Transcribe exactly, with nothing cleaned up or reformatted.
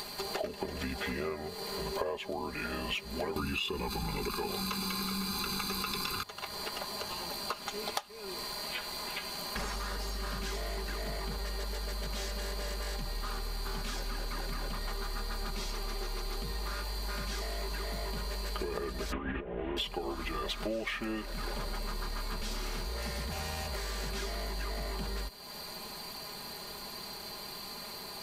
OpenVPN, and the password is whatever you set up a minute ago. Go ahead and agree to all this garbage ass bullshit.